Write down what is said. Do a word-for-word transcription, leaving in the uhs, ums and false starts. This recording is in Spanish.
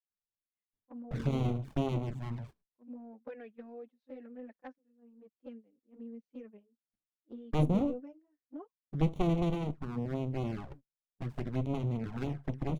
Como, Sí, sí, entiendo. como, bueno, yo, yo soy el hombre de la casa, entonces a mí me tienden y a mí me sirven. Y cuando Ujú. yo venga, ¿no? De hecho, él eres como muy de, de servirle en el resto, ¿crees?